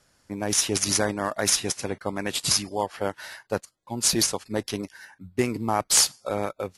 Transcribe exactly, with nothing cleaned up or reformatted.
in I C S Designer, I C S Telecom, and H T C Warfare that consists of making Bing maps uh, of